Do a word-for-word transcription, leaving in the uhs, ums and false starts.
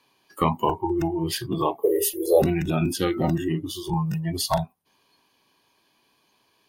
Kampala bwose buzakoresha ibizamini byanditse hagamijwe gusuzuma ubumenyi rusange.